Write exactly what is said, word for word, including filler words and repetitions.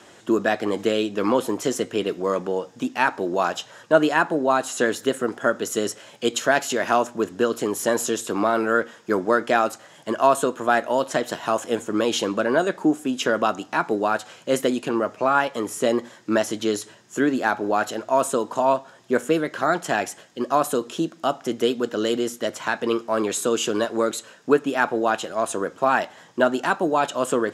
do it back in the day, their most anticipated wearable, the Apple Watch. Now, the Apple Watch serves different purposes. It tracks your health with built-in sensors to monitor your workouts and also provide all types of health information. But another cool feature about the Apple Watch is that you can reply and send messages through the Apple Watch and also call your favorite contacts and also keep up to date with the latest that's happening on your social networks with the Apple Watch and also reply. Now, the Apple Watch also